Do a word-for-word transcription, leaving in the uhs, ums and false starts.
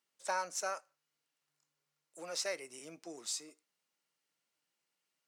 stanza una serie di impulsi